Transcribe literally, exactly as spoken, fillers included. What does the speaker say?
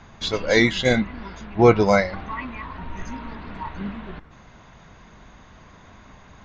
of ancient woodland.